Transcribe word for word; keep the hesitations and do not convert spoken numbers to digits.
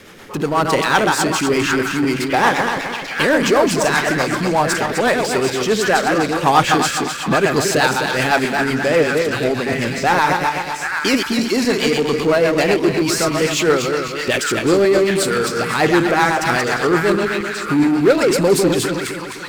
the Devontae Adams situation a few weeks back, Aaron Jones is acting like he wants to play, so it's just that really cautious medical staff that they have in Green Bay that's been holding him back. If he isn't able to play, then it would be some mixture of Dexter Williams or the hybrid back, Tyler Ervin, who really is mostly just